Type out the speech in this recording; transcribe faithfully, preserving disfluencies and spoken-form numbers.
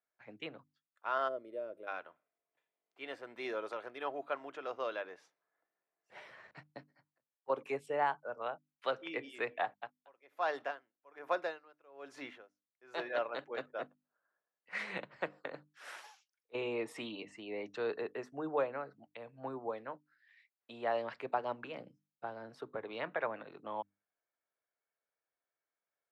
argentinos. Ah, mirá, claro. Tiene sentido, los argentinos buscan mucho los dólares. ¿Por qué será, verdad? ¿Por qué sí, será? Porque faltan, porque faltan en nuestros bolsillos. Esa sería la respuesta. eh, sí, sí, de hecho es muy bueno, es, es muy bueno. Y además que pagan bien, pagan súper bien, pero bueno, no